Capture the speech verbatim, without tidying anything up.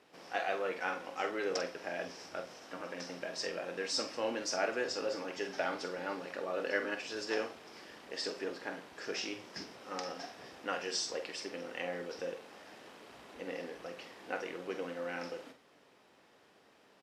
I, I like, I don't know, I really like the pad. I don't have anything bad to say about it. There's some foam inside of it, so it doesn't like just bounce around like a lot of the air mattresses do. It still feels kind of cushy. Um, not just like you're sleeping on air, but that, in, in like, not that you're wiggling around, but